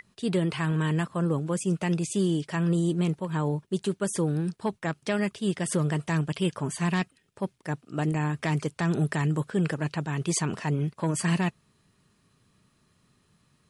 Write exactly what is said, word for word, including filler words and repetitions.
ที่เดินทางมานครหลวงวอชิงตันดีซีครั้งนี้แม่นพวกเฮามีจุดประสงค์พบกับเจ้าหน้าที่กระทรวงการต่างประเทศของสหรัฐพบกับบรรดาการจัดตั้งองค์การบ่ขึ้นกับรัฐบาลที่สำคัญของสหรัฐ